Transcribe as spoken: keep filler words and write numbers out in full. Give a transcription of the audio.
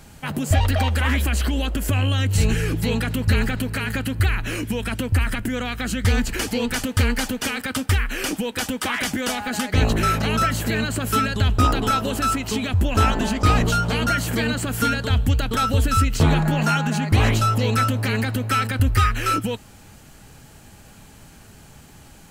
A buceta com grave faz com o alto-falante. Vou catucar, catucar, catucar. Vou catucar com a piroca gigante. Vou catucar, catucar, catucar. Vou catucar com a piroca gigante. Abre as pernas, sua filha da puta, pra você sentir a porrada gigante. Abre as pernas, sua filha da puta, pra você sentir a porrada gigante. Vou catucar, catucar, catucar. Vou